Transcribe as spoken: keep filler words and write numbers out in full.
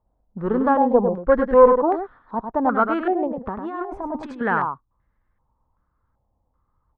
விருந்தாளிங்க முப்பது பேருக்கும் அத்தனை வகைகள் நீங்க தனியாவே சமைச்சிங்களா?